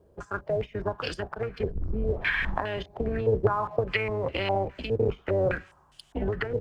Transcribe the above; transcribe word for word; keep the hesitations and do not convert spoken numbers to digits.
про те, що закриті всі шкільні заходи і людей